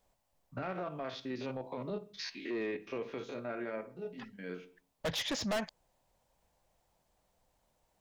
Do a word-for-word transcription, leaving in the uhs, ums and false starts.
Nereden başlayacağım o konu? E, profesyonel yardımda bilmiyorum. Açıkçası ben